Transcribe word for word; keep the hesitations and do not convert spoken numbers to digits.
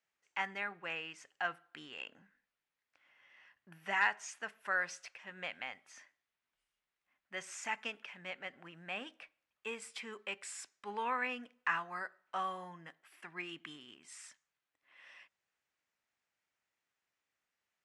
and their ways of being. That's the first commitment. The second commitment we make is to exploring our own three B's.